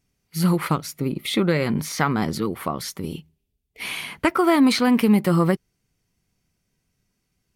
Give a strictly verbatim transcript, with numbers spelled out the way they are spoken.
Zoufalství, všude jen samé zoufalství. Takové myšlenky mi toho večera